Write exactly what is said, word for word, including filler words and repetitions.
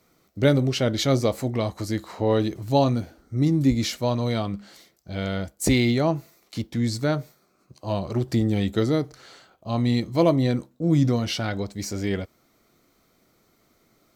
Brandon Bouchard is azzal foglalkozik, hogy van, mindig is van olyan e, célja kitűzve a rutinjai között, ami valamilyen újdonságot visz az élet.